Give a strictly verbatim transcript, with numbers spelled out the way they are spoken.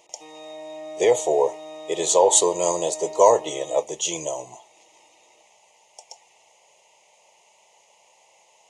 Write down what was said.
Therefore, it is also known as the guardian of the genome.